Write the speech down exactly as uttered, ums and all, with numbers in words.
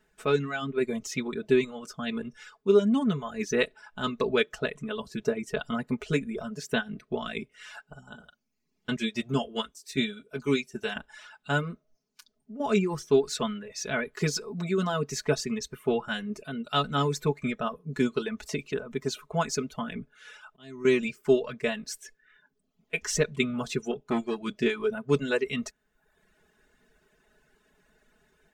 phone around, we're going to see what you're doing all the time, and we'll anonymize it, um, but we're collecting a lot of data, and I completely understand why uh, Andrew did not want to agree to that. Um, what are your thoughts on this, Eric? Because you and I were discussing this beforehand, and I, and I was talking about Google in particular, because for quite some time I really fought against accepting much of what Google would do, and I wouldn't let it into